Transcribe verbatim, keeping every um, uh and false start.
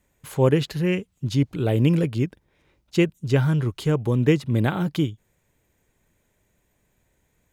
Forest ᱨᱮ ᱡᱤᱯ lining ᱞᱟᱹᱜᱤᱫ ᱪᱮᱫ ᱡᱟᱦᱟᱱ ᱨᱩᱠᱷᱤᱭᱟᱹ ᱵᱚᱱᱫᱮᱡ ᱢᱮᱱᱟᱜᱼᱟ ᱠᱤ ?